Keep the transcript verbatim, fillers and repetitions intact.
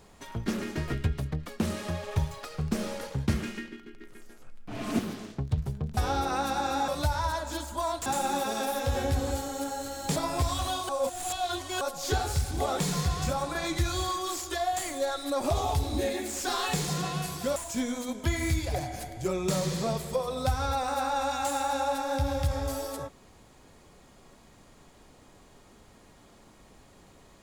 Hold me tight, got to be your lover for life.